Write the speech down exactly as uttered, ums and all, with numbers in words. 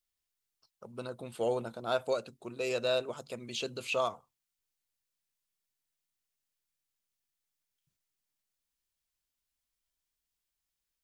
ربنا يكون في عونك، انا عارف وقت الكلية ده الواحد كان بيشد في شعره.